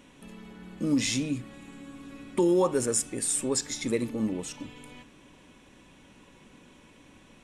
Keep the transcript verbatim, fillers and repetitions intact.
ungir todas as pessoas que estiverem conosco.